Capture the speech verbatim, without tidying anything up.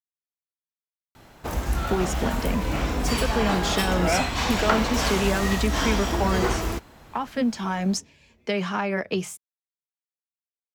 Voice blending. Typically on shows, you go into a studio, you do pre-records. Oftentimes, they hire a